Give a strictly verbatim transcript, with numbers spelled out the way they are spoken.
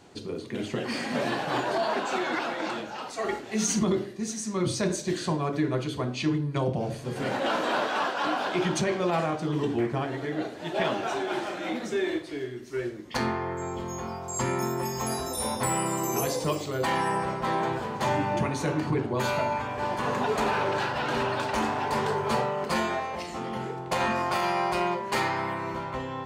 Let's go straight. Sorry, this is, the most, this is the most sensitive song I do, and I just went, shall we knob off the thing? You can take the lad out of Liverpool, can't you? You can. Two, two, three. Nice touch, Les. twenty-seven quid, well spent.